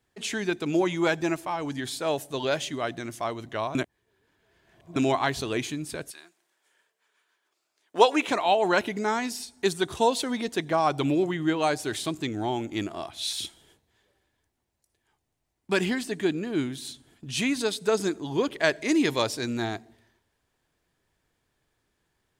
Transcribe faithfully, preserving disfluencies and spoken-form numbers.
It's true that the more you identify with yourself, the less you identify with God, the more isolation sets in. What we can all recognize is the closer we get to God, the more we realize there's something wrong in us. But here's the good news. Jesus doesn't look at any of us in that